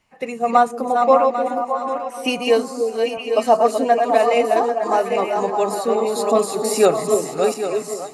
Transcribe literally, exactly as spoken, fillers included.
Caracteriza más como por sitios, o sea, por su naturaleza, más no como por sus construcciones, ¿no?